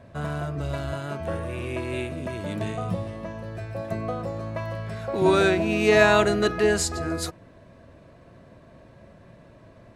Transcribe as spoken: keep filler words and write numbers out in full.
Way out in the distance